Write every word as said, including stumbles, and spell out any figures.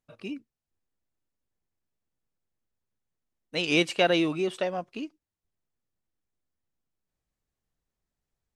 आपकी? नहीं, एज क्या रही होगी उस टाइम आपकी?